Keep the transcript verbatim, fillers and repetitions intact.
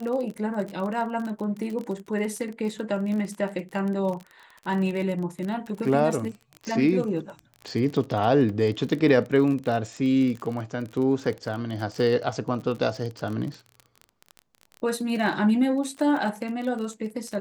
y claro, ahora hablando contigo, pues puede ser que eso también me esté afectando a nivel emocional. ¿Tú qué opinas Claro, de la sí, microbiota? sí, total. De hecho, te quería preguntar si, ¿cómo están tus exámenes? ¿Hace, hace cuánto te haces exámenes? Pues mira, a mí me gusta hacérmelo dos veces